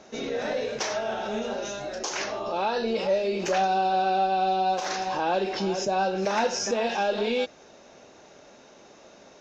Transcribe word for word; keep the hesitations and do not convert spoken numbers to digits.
علی حیدر هر کی سرمست علی